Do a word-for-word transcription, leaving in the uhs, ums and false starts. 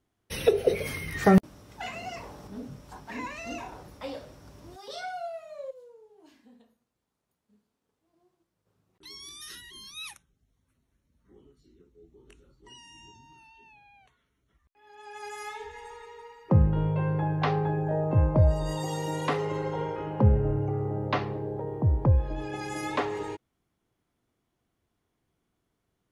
From